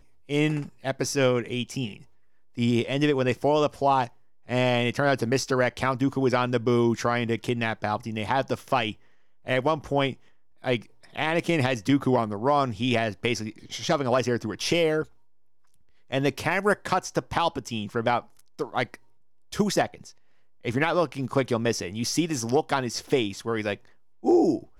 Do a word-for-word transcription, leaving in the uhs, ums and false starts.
in episode eighteen. The end of it when they follow the plot and it turned out to misdirect. Count Dooku was on Naboo trying to kidnap Palpatine. They have the fight. And at one point, like Anakin has Dooku on the run. He has basically shoving a lightsaber through a chair. And the camera cuts to Palpatine for about th- like two seconds. If you're not looking quick, you'll miss it. And you see this look on his face where he's like, ooh.